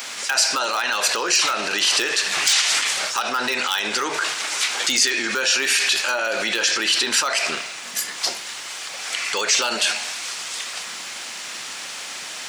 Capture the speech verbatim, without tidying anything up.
erstmal rein auf Deutschland richtet, hat man den Eindruck, diese Überschrift äh, widerspricht den Fakten. Deutschland